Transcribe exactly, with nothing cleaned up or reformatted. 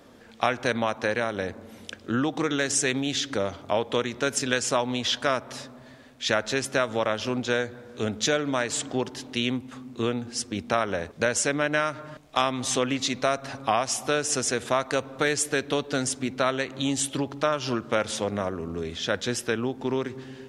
alte materiale. Lucrurile se mișcă, autoritățile s-au mișcat și acestea vor ajunge în cel mai scurt timp în spitale. De asemenea, am solicitat astăzi să se facă peste tot în spitale instructajul personalului și aceste lucruri